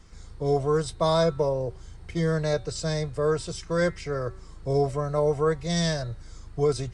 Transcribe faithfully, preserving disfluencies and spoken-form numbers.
over his Bible, peering at the same verse of scripture over and over again? Was he